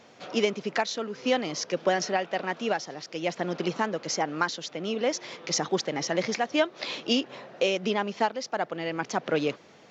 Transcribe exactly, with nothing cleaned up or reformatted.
identificar soluciones que puedan ser alternativas a las que ya están utilizando, que sean más sostenibles, que se ajusten a esa legislación y eh, dinamizarles para poner en marcha proyectos.